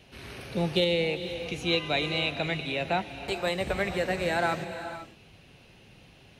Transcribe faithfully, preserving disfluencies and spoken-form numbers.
क्योंकि किसी एक भाई ने कमेंट किया था एक भाई ने कमेंट किया था कि यार आप